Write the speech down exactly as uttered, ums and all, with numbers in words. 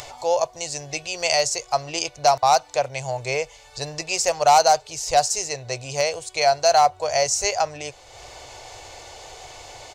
आपको अपनी ज़िंदगी में ऐसे अमली इक़दामात करने होंगे। ज़िंदगी से मुराद आपकी सियासी ज़िंदगी है, उसके अंदर आपको ऐसे अमली